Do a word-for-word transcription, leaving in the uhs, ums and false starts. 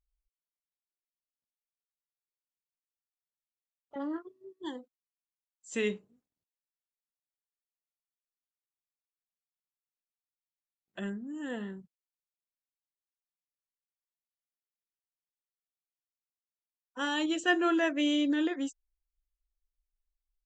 Ah, sí. Ah, ay, esa no la vi, no la he visto.